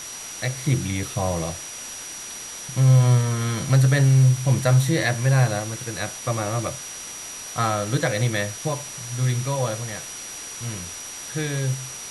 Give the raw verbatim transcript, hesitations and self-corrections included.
Active Recall เหรออืมมันจะเป็นผมจำชื่อแอปไม่ได้แล้วมันจะเป็นแอปประมาณว่าแบบอ่ารู้จักไอันนี้ไหมพวก Duolingo อะไรพวกเนี้ยอืมคือ